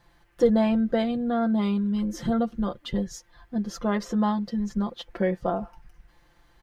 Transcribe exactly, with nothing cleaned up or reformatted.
The name Beinn Narnain means "hill of notches" and describes the mountain's notched profile.